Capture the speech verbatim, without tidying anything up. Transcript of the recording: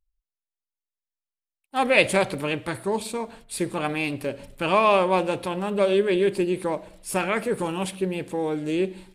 Vabbè, certo, per il percorso sicuramente, però guarda, tornando alla Juve io ti dico, sarà che conosco i miei polli,